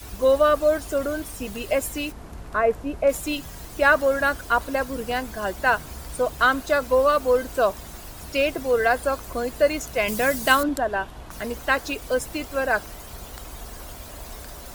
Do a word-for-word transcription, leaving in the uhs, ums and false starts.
Goa board सोडून CBSE, ICSE त्या बोर्डाक आपल्या भुरग्यांक घालता सो आमच्या गोवा बोर्डचो स्टेट बोर्डाचो खंय तरी स्टँडर्ड डावन जाला आनी ताची अस्तित्व राख